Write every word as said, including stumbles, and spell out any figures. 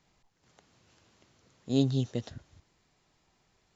египет